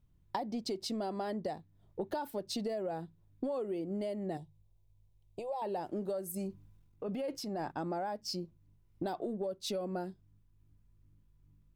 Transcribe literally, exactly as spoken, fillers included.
Adiche Chimamanda, Okafor Chidera, Nworie Nnenna, Iweala Ngozi, Obiechina Amarachi na Ugwo Chioma.